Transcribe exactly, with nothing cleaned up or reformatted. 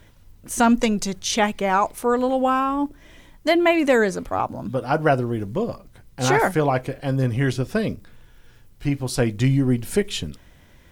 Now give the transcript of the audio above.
something to check out for a little while, then maybe there is a problem. But I'd rather read a book. And sure. I feel like, and then here's the thing. People say, do you read fiction?